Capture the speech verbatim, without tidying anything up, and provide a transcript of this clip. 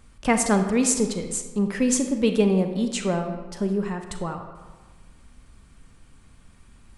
Cast on three stitches. Increase at the beginning of each row till you have twelve.